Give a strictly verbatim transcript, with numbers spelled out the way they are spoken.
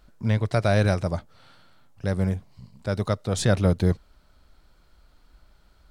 niin kuin tätä edeltävä levy, niin täytyy katsoa, jos sieltä löytyy